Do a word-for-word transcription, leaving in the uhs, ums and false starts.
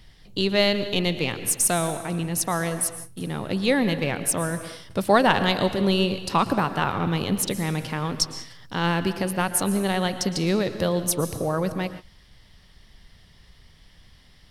even in advance. So, I mean, as far as, you know, a year in advance or before that. And I openly talk about that on my Instagram account uh, because that's something that I like to do. It builds rapport with my